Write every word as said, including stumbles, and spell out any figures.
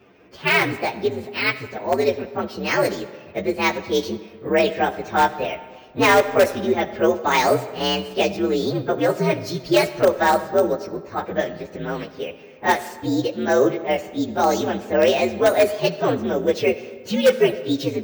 tabs that gives us access to all the different functionalities of this application right across the top there. Now, of course, we do have profiles and scheduling, but we also have G P S profiles as well, which we'll talk about in just a moment here. Uh, speed mode, or speed volume, I'm sorry, as well as headphones mode, which are two different features of